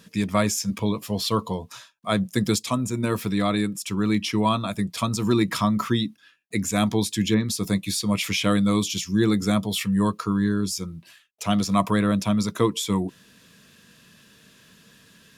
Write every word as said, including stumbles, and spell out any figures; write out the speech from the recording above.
the advice and pull it full circle. I think there's tons in there for the audience to really chew on. I think tons of really concrete examples too, James. So thank you so much for sharing those, just real examples from your careers and time as an operator and time as a coach. So